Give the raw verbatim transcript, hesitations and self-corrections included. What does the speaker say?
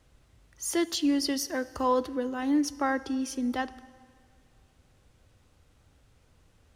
Such users are called reliance parties in that